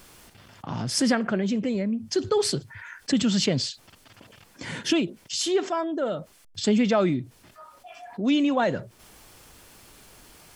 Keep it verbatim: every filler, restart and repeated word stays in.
啊，思想的可能性更严密，这都是，这就是现实。所以西方的神学教育无一例外的